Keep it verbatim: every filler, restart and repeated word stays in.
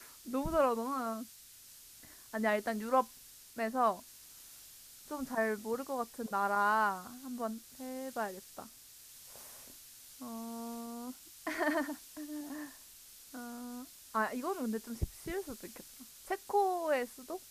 너무 잘하잖아. 아니야, 일단 유럽에서 좀 잘 모를 것 같은 나라 한번 해봐야겠다. 어, 어, 아, 이거는 근데 좀 쉽- 을 수도 있겠다. 체코의 수도?